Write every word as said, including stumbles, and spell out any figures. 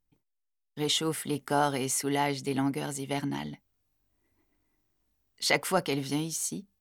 réchauffe les corps et soulage des langueurs hivernales. Chaque fois qu'elle vient ici,